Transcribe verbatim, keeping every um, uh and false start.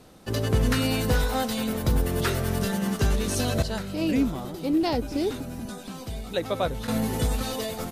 என்னாச்சு? இல்ல இப்ப பாரு.